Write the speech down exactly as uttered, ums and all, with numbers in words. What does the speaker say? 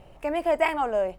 แกไม่เคยแจ้งเราเลย